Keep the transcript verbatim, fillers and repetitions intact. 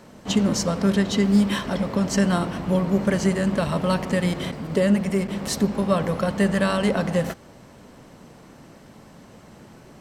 činu svatořečení a dokonce na volbu prezidenta Havla, který v den, kdy vstupoval do katedrály a kde